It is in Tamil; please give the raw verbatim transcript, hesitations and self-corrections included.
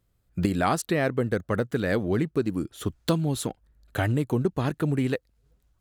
"தி லாஸ்ட் ஏர்பெண்டர்" படத்துல ஒளிப்பதிவு சுத்த மோசம், கண்ணைக் கொண்டு பார்க்க முடியல.